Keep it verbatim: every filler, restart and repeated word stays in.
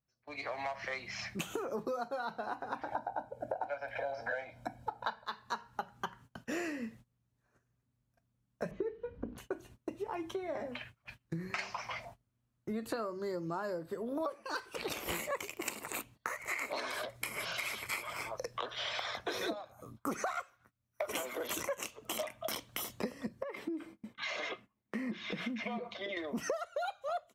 Squeak on my face. Because it feels great. I can't. You're telling me and Maya can what? Fuck you.